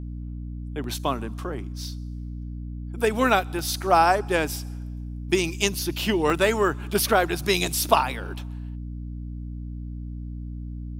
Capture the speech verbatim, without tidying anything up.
They responded in praise. They were not described as being insecure. They were described as being inspired.